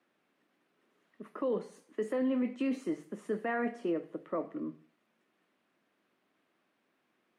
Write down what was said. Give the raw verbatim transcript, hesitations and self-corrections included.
Of course, this only reduces the severity of the problem.